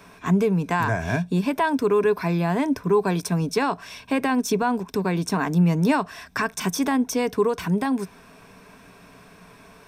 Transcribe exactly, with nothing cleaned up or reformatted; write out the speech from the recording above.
안 됩니다. 네. 이 해당 도로를 관리하는 도로관리청이죠. 해당 지방국토관리청 아니면요. 각 자치단체 도로 담당 부